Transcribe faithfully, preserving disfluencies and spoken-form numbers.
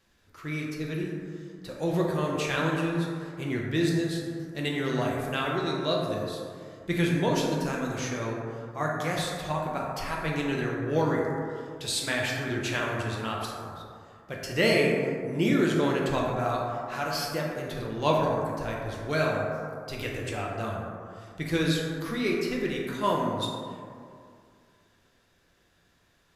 creativity to overcome challenges in your business and in your life. Now, I really love this because most of the time on the show, our guests talk about tapping into their warrior to smash through their challenges and obstacles. But today, Nir is going to talk about how to step into the lover archetype as well to get the job done. Because creativity comes